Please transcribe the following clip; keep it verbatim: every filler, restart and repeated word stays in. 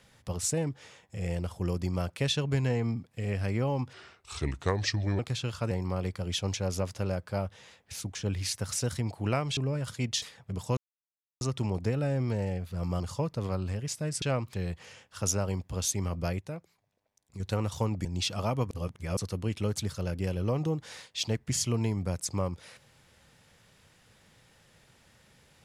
פרסם, אנחנו לא יודעים מה הקשר ביניהם היום. חלקם שומרים על קשר אחד עם מאליק, הראשון שעזב את הלהקה, סוג של הסתכסך עם כולם, שהוא לא היחיד, ובכל זאת הוא מודה להם והמנחות, אבל הארי סטיילס שם שחזר עם פרסים הביתה. יותר נכון, נשארה בבריאה, ארצות הברית לא הצליחה להגיע ללונדון, שני פסלונים בעצמם